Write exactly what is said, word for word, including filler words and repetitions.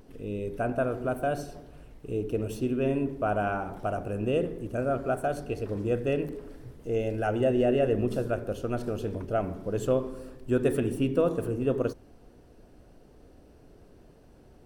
Eh, tantas las plazas eh, que nos sirven para, para aprender y tantas las plazas que se convierten en la vida diaria de muchas de las personas que nos encontramos. Por eso yo te felicito, te felicito por